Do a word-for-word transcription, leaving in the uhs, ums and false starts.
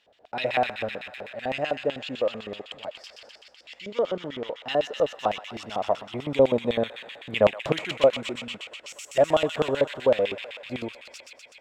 I have done it before, and I have done Shiva Unreal twice. Shiva Unreal as a fight is not hard. You can go in there, you know, push your buttons in the semi-correct way, do